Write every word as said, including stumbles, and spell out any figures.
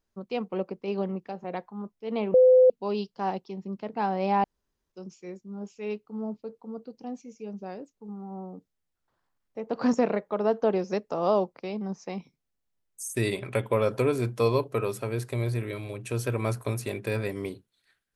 mismo tiempo. Lo que te digo, en mi casa era como tener un equipo y cada quien se encargaba de algo. Entonces, no sé cómo fue como tu transición, ¿sabes? Como te tocó hacer recordatorios de todo o qué, no sé. Sí, recordatorios de todo, pero ¿sabes qué me sirvió mucho? Ser más consciente de mí.